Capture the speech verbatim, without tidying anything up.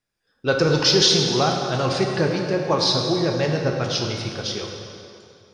La traducció és singular en el fet que evita qualsevulla mena de personificació.